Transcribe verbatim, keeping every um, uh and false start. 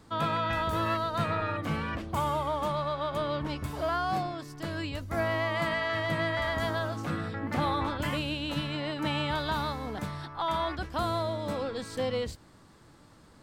Hold me close to your breast. Don't leave me alone on the cold city street.